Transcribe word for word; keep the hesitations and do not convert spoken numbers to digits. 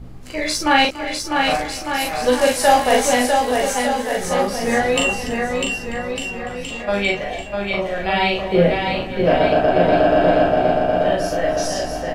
Here's my, here's my, here's my liquid soap I sent, soap I sent, I sent, rosemary, rosemary, rosemary, rosemary. Oh yeah, oh yeah, overnight, overnight, overnight. Does this.